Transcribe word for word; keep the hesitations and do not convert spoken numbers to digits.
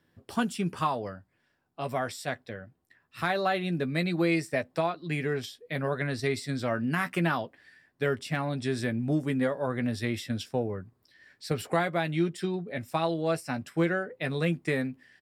punching power of our sector, highlighting the many ways that thought leaders and organizations are knocking out their challenges and moving their organizations forward. Subscribe on YouTube and follow us on Twitter and LinkedIn